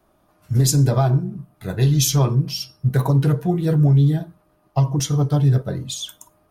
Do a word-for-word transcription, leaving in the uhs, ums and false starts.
Més endavant rebé lliçons de contrapunt i harmonia al Conservatori de París.